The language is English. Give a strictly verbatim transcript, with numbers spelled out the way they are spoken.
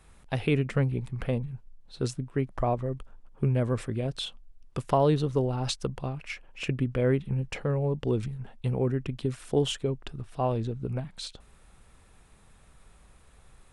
I hate a drinking companion, says the Greek proverb, who never forgets. The follies of the last debauch should be buried in eternal oblivion in order to give full scope to the follies of the next.